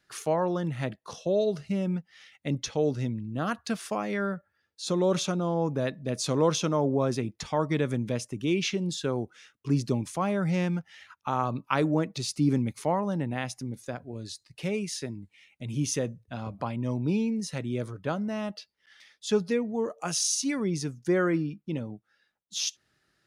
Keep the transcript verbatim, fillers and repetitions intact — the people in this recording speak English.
McFarlane had called him and told him not to fire Solórzano, that, that Solórzano was a target of investigation, so please don't fire him. Um, I went to Stephen McFarlane and asked him if that was the case, and, and he said uh, by no means had he ever done that. So there were a series of very, you know, st-